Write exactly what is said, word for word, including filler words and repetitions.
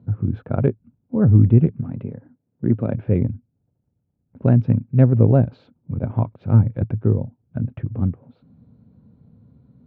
Who's got it, or who did it, my dear? Replied Fagin, glancing nevertheless with a hawk's eye at the girl and the two bundles.